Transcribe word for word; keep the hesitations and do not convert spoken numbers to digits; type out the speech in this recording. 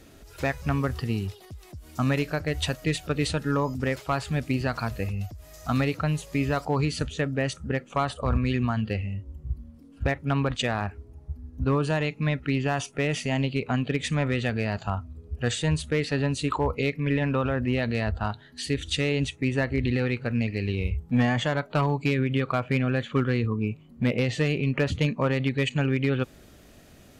Fact number three, America के छत्तीस प्रतिशत लोग ब्रेकफास्ट में पिज़्ज़ा खाते हैं। अमेरिकन्स पिज़्ज़ा को ही सबसे बेस्ट ब्रेकफास्ट और मील मानते हैं। फैक्ट नंबर चार, दो हज़ार एक में पिज़्ज़ा स्पेस यानी कि अंतरिक्ष में भेजा गया था। रशियन स्पेस एजेंसी को एक मिलियन डॉलर दिया गया था सिर्फ छः इंच पिज़्ज़ा की डिलीवरी करने के लिए। मैं आशा रखता हूँ कि ये वीडियो काफ़ी नॉलेजफुल रही होगी। मैं ऐसे ही इंटरेस्टिंग और एजुकेशनल वीडियोज़